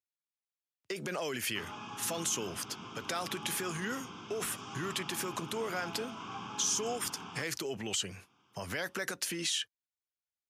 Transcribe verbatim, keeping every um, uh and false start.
Ik ben Olivier van Solft. Betaalt u te veel huur of huurt u te veel kantoorruimte? Solft heeft de oplossing. Van werkplekadvies